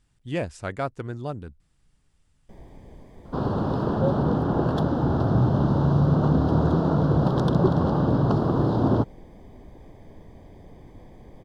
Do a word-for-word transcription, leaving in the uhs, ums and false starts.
Yes, I got them in London.